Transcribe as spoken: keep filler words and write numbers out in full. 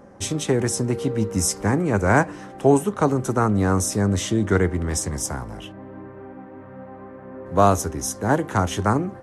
güneşin çevresindeki bir diskten ya da tozlu kalıntıdan yansıyan ışığı görebilmesini sağlar. Bazı diskler karşıdan